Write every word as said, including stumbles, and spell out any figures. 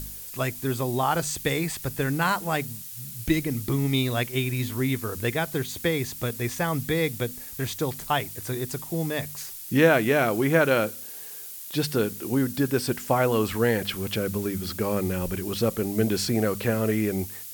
like there's a lot of space, but they're not like big and boomy like eighties reverb. They got their space, but they sound big, but they're still tight. It's a it's a cool mix. Yeah, yeah. We had a just a we did this at Philo's Ranch, which I believe is gone now, but it was up in Mendocino County, and